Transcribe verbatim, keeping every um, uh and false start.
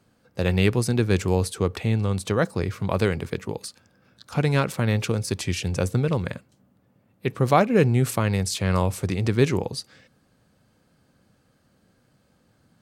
that enables individuals to obtain loans directly from other individuals, cutting out financial institutions as the middleman. It provided a new finance channel for the individuals